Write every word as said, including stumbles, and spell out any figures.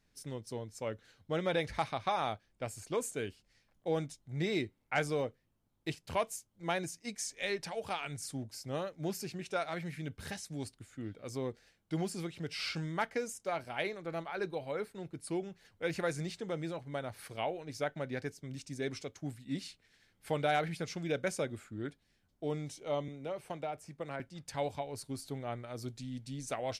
und so ein Zeug. Und man immer denkt, hahaha, das ist lustig. Und nee, also ich trotz meines X L-Taucheranzugs, ne, musste ich mich da, habe ich mich wie eine Presswurst gefühlt. Also du musstest wirklich mit Schmackes da rein und dann haben alle geholfen und gezogen. Und ehrlicherweise nicht nur bei mir, sondern auch bei meiner Frau. Und ich sag mal, die hat jetzt nicht dieselbe Statur wie ich. Von daher habe ich mich dann schon wieder besser gefühlt. Und ähm, ne, von da zieht man halt die Taucherausrüstung an, also die, die Sauerstoff